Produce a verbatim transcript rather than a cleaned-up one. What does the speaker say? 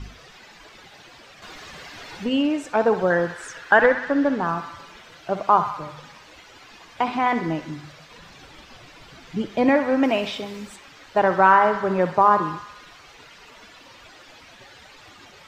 These are the words uttered from the mouth of Offred, a handmaiden. The inner ruminations that arrive when your body